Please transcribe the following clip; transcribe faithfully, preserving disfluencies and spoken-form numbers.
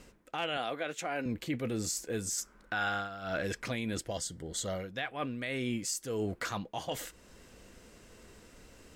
I don't know. I've got to try and keep it as as uh, as clean as possible. So that one may still come off.